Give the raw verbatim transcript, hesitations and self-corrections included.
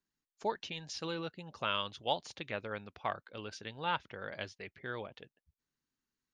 Fourteen silly-looking clowns waltzed together in the park eliciting laughter as they pirouetted.